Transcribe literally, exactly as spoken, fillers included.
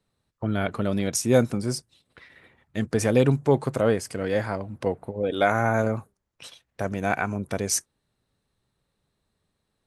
con la, con la universidad. Entonces empecé a leer un poco otra vez, que lo había dejado un poco de lado. También a, a montar es...